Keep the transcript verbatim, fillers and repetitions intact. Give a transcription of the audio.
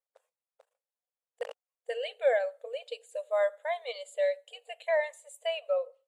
The liberal politics of our Prime Minister keep the currency stable.